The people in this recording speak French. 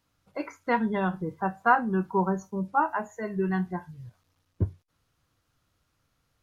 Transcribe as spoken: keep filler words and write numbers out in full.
L'extérieur des façades ne correspond pas à celle de l'intérieur.